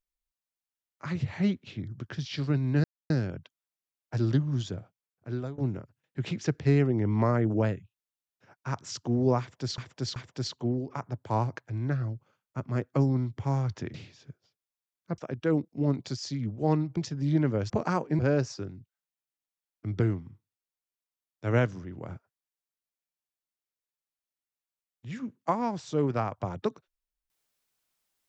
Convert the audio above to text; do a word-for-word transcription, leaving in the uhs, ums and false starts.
I hate you because you're a nerd, a loser, a loner who keeps appearing in my way at school, after, after, after school, at the park, and now at my own party. Jesus. I don't want to see one into the universe put out in person, and boom, they're everywhere. You are so that bad. Look,